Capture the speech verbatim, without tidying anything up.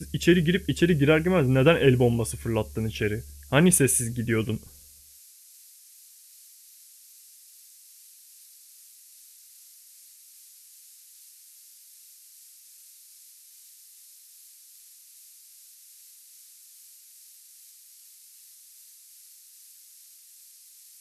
içeri girip içeri girer girmez neden el bombası fırlattın içeri? Hani sessiz gidiyordun?